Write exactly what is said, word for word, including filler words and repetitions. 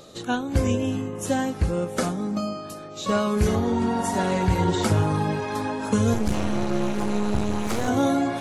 想你在何方，笑容在脸上，和你